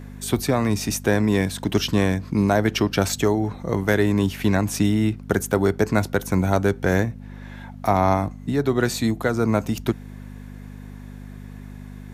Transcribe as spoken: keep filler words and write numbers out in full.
Sociálny systém je skutočne najväčšou časťou verejných financií, predstavuje pätnásť percent há dé pé a je dobre si ukázať na týchto